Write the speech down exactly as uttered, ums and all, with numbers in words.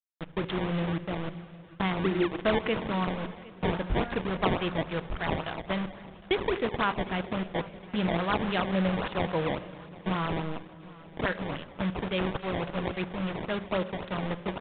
for doing anything, and you focus on you know, the parts of your body that you're proud of. And this is a topic I think that, you know, a lot of young women struggle with, um, certainly, in today's world when everything is so focused on the physical